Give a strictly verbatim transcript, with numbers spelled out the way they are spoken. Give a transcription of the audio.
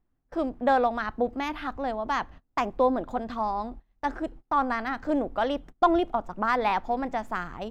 คือเดินลงมาปุ๊บแม่ทักเลยว่าแบบแต่งตัวเหมือนคนท้องแต่คือตอนนั้นอะคือหนูก็รีบต้องรีบออกจากบ้านแล้วเพราะมันจะสาย